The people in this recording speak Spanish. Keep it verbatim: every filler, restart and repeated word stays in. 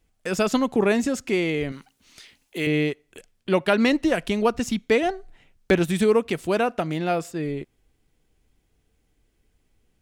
O sea, son ocurrencias que eh, localmente aquí en Guate sí pegan, pero estoy seguro que fuera también las... Eh,